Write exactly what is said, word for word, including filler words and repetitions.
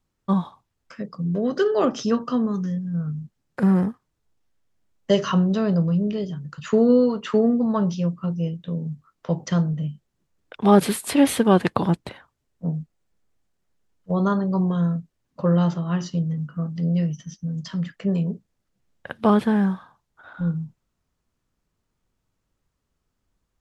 어, 그러니까 모든 걸 기억하면은 응, 내 감정이 너무 힘들지 않을까? 좋 좋은 것만 기억하기에도 벅찬데, 맞아. 스트레스 받을 것 같아요. 어, 원하는 것만 골라서 할 수 있는 그런 능력이 있었으면 참 좋겠네요. 맞아요. 음.